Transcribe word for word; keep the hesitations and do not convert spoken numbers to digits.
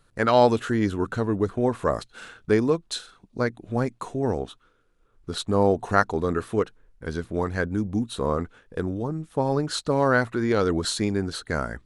and all the trees were covered with hoarfrost. They looked like white corals. The snow crackled underfoot as if one had new boots on, and one falling star after the other was seen in the sky.